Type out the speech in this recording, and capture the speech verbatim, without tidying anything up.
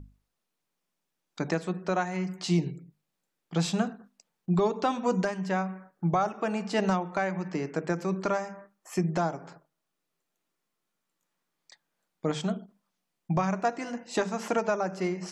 तर त्याचं उत्तर आहे चीन. प्रश्न, गौतम बुद्धांच्या बालपणीचे नाव काय होते? तर त्याचं उत्तर आहे सिद्धार्थ. प्रश्न, भारतातील सशस्त्र दलाचे